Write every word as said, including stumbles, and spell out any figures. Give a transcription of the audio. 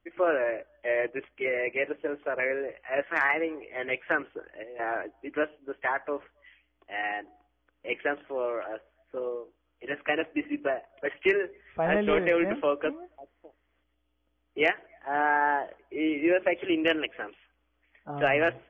before uh, uh, this Gator Cells arrival, as having an exams, uh, it was the start of uh, exams for us, so it was kind of busy, but, but still Finally, I was not able yeah? to focus. Yeah, uh, it, it was actually internal exams. Uh, so I was